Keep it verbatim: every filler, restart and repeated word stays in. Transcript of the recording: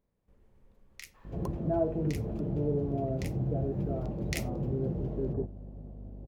Now I think it's just a little more better shot. Um, we listened to a good